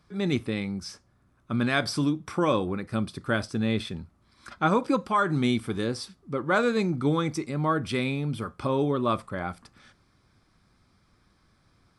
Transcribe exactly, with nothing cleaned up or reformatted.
many things, I'm an absolute pro when it comes to crastination. I hope you'll pardon me for this, but rather than going to M R James or Poe or Lovecraft,